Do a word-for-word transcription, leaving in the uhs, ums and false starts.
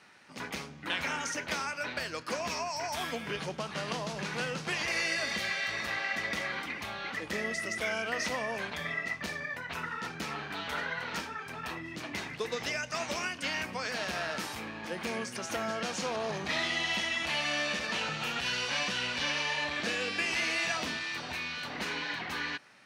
Me haga secar el pelo con un viejo pantalón. El pin, me gusta estar al sol. Todo el día, todo el tiempo, yeah. Me gusta estar al sol.